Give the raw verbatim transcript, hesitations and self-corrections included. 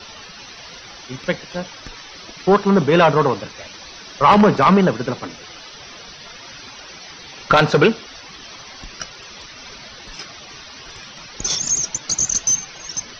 Inspector sir, கோர்ட்ல இருந்து fail ஆர்டரோட வந்திருக்கேன். ராம ஜாமீன்ல விடுதலை பண்ணு. கான்ஸ்டபிள்,